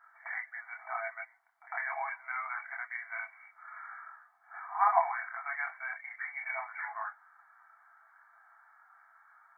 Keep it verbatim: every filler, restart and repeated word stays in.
take me this time, and I always knew it was going to be this, not always, because I guess that you think you did on the tour.